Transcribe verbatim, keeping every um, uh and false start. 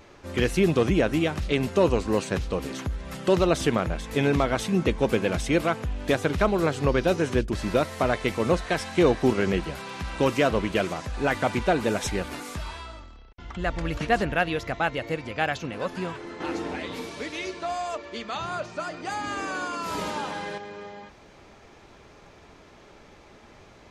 creciendo día a día en todos los sectores. Todas las semanas, en el magazine de COPE de la Sierra, te acercamos las novedades de tu ciudad para que conozcas qué ocurre en ella. Collado Villalba, la capital de la Sierra. ¿La publicidad en radio es capaz de hacer llegar a su negocio hasta el infinito y más allá?